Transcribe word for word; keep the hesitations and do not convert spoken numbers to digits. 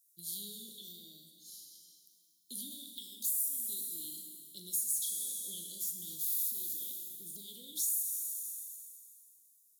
You are, you are absolutely, and this is true, one of my favorite writers